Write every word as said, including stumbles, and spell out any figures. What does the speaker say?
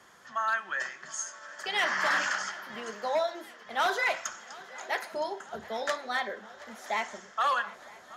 my ways. It's gonna have something to do with golems, and I was right. That's cool. A golem ladder. You can stack them. Oh, and